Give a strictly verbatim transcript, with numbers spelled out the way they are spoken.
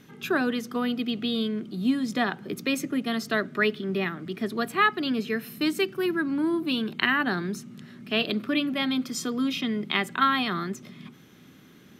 electrode is going to be being used up. It's basically going to start breaking down, because what's happening is you're physically removing atoms, okay, and putting them into solution as ions.